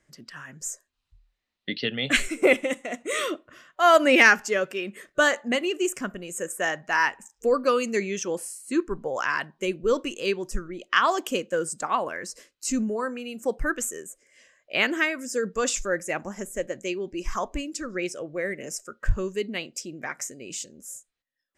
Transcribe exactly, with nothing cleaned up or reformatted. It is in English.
times. Are you kidding me? Only half joking. But many of these companies have said that foregoing their usual Super Bowl ad, they will be able to reallocate those dollars to more meaningful purposes. Anheuser-Busch, for example, has said that they will be helping to raise awareness for COVID nineteen vaccinations.